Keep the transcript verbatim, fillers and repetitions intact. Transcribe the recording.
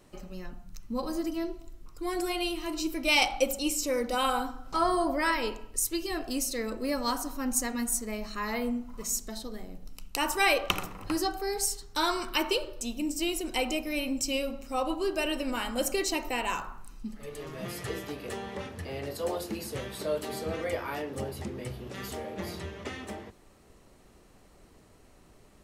Coming up. What was it again? Come on, Delaney, how could you forget? It's Easter, duh. Oh, right. Speaking of Easter, we have lots of fun segments today highlighting this special day. That's right. Who's up first? Um, I think Deacon's doing some egg decorating too. Probably better than mine. Let's go check that out. Hey there, Miss. It's Deacon. And it's almost Easter, so to celebrate, I am going to be making Easter eggs.